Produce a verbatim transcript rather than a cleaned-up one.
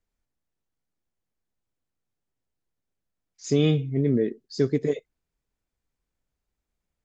Sim, ele mesmo. Sei o que tem.